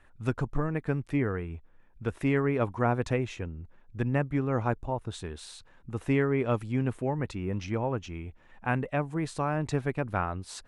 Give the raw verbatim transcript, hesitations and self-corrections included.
the Copernican theory, the theory of gravitation, the nebular hypothesis, the theory of uniformity in geology, and every scientific advance